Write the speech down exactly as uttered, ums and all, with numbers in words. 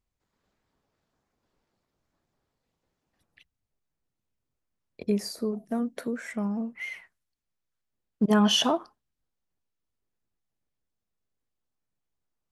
Et soudain tout change. Il y a un chat?